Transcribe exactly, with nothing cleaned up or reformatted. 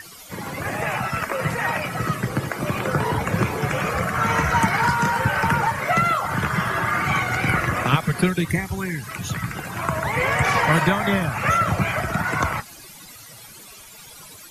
Opportunity Cavaliers. Ordonez.